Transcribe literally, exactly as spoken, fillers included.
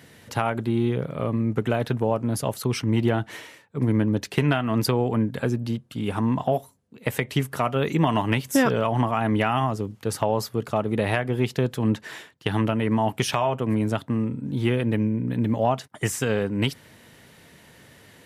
Tage, die ähm, begleitet worden ist auf Social Media, irgendwie mit, mit Kindern und so. Und also die, die haben auch effektiv gerade immer noch nichts, ja. äh, auch nach einem Jahr. Also das Haus wird gerade wieder hergerichtet und die haben dann eben auch geschaut, irgendwie sagten, hier in dem, in dem Ort ist äh, nicht